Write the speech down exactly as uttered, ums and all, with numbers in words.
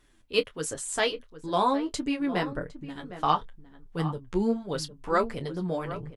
It was a sight long to be remembered, Nan thought, when the boom was broken in the morning.